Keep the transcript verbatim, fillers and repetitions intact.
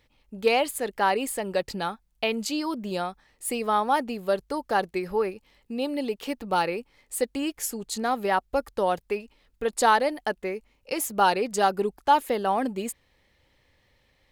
ਗ਼ੈਰ ਸਰਕਾਰੀ ਸੰਗਠਨਾਂ ਐੱਨਜੀਓ ਦੀਆਂ ਸੇਵਾਵਾਂ ਦੀ ਵਰਤੋਂ ਕਰਦੇ ਹੋਏ ਨਿਮਨਲਿਖਤ ਬਾਰੇ ਸਟੀਕ ਸੂਚਨਾ ਵਿਆਪਕ ਤੌਰ ਤੇ ਪ੍ਰਚਾਰਨ ਅਤੇ ਇਸ ਬਾਰੇ ਜਾਗਰੂਕਤਾ ਫੈਲਾਉਣ ਦੀ